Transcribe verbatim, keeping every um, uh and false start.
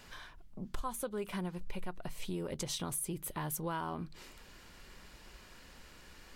possibly kind of pick up a few additional seats as well.